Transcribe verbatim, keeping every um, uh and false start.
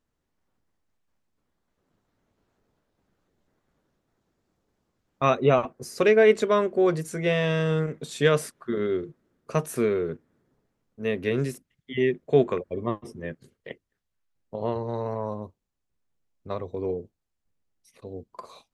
あ、いや、それが一番こう実現しやすく、かつ、ね、現実的効果がありますね。ああ、なるほど。そうか。